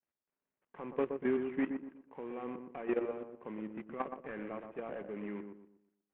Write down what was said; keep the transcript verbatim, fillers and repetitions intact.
Compassville Street, Kolam Ayer Community Club, and Lasia Avenue.